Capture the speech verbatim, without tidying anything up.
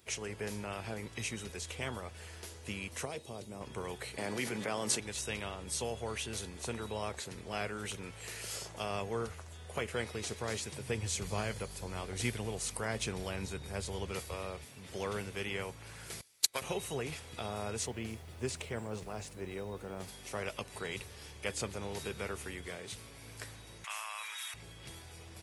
Actually been uh, having issues with this camera. The tripod mount broke, and we've been balancing this thing on sawhorses and cinder blocks and ladders, and uh, we're quite frankly surprised that the thing has survived up till now. There's even a little scratch in the lens that has a little bit of a blur in the video. But hopefully, uh, this will be this camera's last video. We're going to try to upgrade, get something a little bit better for you guys.